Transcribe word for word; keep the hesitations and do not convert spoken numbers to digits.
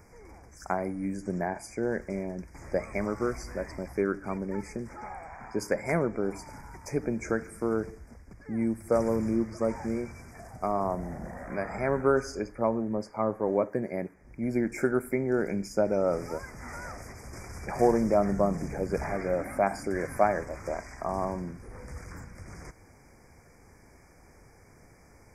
I use the Master and the Hammerburst. That's my favorite combination. Just the Hammerburst, tip and trick for you fellow noobs like me. Um, the Hammerburst is probably the most powerful weapon, and use your trigger finger instead of holding down the button because it has a faster rate of fire like that. Um,